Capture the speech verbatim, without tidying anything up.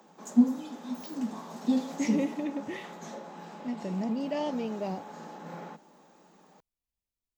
なんか何ラーメンが